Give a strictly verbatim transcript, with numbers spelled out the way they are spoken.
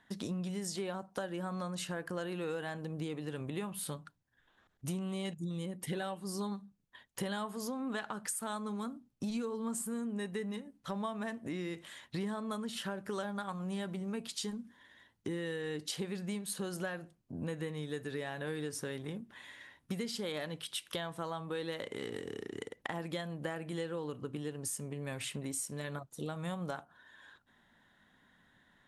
İngilizceyi hatta Rihanna'nın şarkılarıyla öğrendim diyebilirim, biliyor musun? Dinleye dinleye telaffuzum telaffuzum ve aksanımın iyi olmasının nedeni tamamen e, Rihanna'nın şarkılarını anlayabilmek için e, çevirdiğim sözler nedeniyledir, yani öyle söyleyeyim. Bir de şey, yani küçükken falan böyle e, ergen dergileri olurdu, bilir misin bilmiyorum, şimdi isimlerini hatırlamıyorum da.